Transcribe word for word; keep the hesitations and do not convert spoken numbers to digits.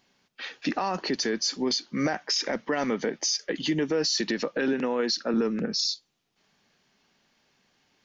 The architect was Max Abramovitz, a University of Illinois alumnus.